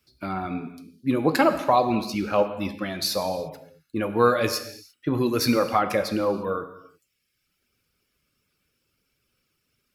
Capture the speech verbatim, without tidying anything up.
Um, you know, what kind of problems do you help these brands solve? You know, we're, as people who listen to our podcast know, we're